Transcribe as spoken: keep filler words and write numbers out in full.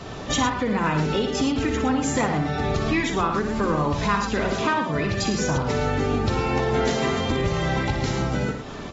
Chapter nine, eighteen through twenty-seven. Here's Robert Furrow, pastor of Calvary, Tucson.